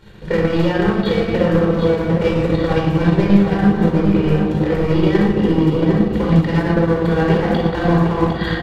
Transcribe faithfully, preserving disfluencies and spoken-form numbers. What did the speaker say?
preveían que era lo que principalmente porque preveían y pues que era lo que todavía estamos